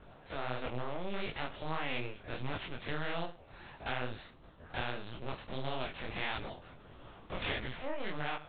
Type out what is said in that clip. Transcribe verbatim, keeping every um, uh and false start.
uh, that we're only applying as much material as, as what's below it can handle. Okay, before we wrap